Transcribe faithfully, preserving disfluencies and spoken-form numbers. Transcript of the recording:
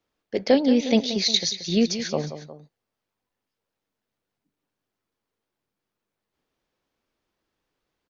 But don't you think he's just beautiful?